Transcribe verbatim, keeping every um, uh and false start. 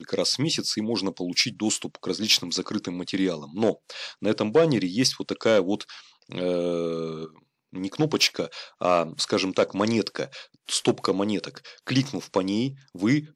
раз в месяц, и можно получить доступ к различным закрытым материалам. Но на этом баннере есть вот такая вот э, не кнопочка, а, скажем так, монетка, стопка монеток. Кликнув по ней, вы